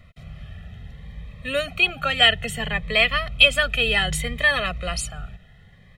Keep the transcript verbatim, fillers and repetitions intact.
L'últim collar que s'arreplega és el que hi ha al centre de la plaça.